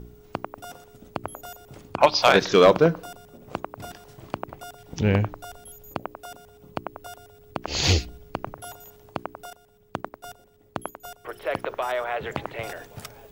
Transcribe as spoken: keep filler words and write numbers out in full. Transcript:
Outside. Are they still out there? Yeah. Protect the biohazard container.